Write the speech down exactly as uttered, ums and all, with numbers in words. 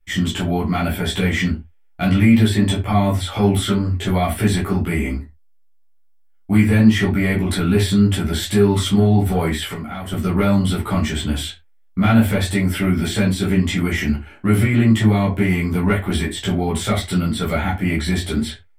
toward manifestation and lead us into paths wholesome to our physical being. We then shall be able to listen to the still small voice from out of the realms of consciousness, manifesting through the sense of intuition, revealing to our being the requisites toward sustenance of a happy existence,